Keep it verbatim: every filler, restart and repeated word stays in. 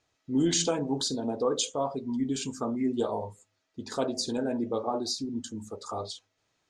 Mühlstein wuchs in einer deutschsprachigen jüdischen Familie auf, die traditionell ein liberales Judentum vertrat.